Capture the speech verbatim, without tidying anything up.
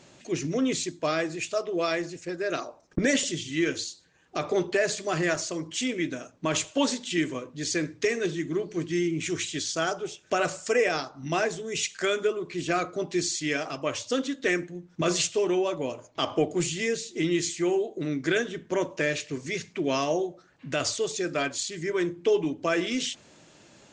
municipais, estaduais e federal. Nestes dias, acontece uma reação tímida, mas positiva, de centenas de grupos de injustiçados para frear mais um escândalo que já acontecia há bastante tempo, mas estourou agora. Há poucos dias, iniciou um grande protesto virtual da sociedade civil em todo o país,